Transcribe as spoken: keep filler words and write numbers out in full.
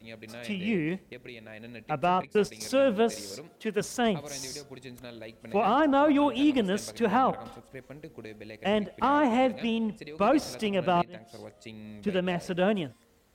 to you about this service to the saints. For I know your eagerness to help, and I have been boasting about it to the Macedonians.